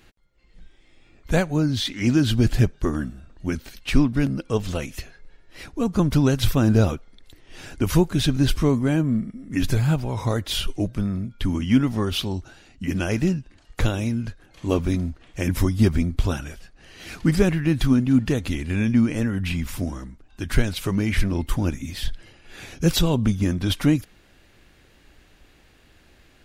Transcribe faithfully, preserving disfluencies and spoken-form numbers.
That was Elizabeth Hepburn with Children of Light. Welcome to Let's Find Out. The focus of this program is to have our hearts open to a universal, united, kind, loving, and forgiving planet. We've entered into a new decade and a new energy form, the transformational twenties. Let's all begin to strengthen